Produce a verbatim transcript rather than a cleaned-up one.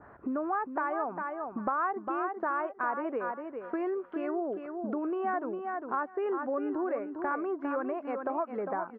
ᱱᱚᱣᱟ ᱛᱟᱭᱚᱢ ᱵᱟᱨ ᱜᱮᱥᱟᱭ ᱟᱨᱮ ᱨᱮ ᱯᱷᱤᱞᱢ ᱠᱮᱣᱩ ᱫᱩᱱᱤᱭᱟᱨᱩ ᱟᱥᱤᱞ ᱵᱚᱱᱫᱷᱩ ᱨᱮ ᱠᱟᱹᱢᱤ ᱡᱤᱭᱚᱱᱮ ᱮᱛᱚᱦᱚᱵ ᱞᱮᱫᱟ।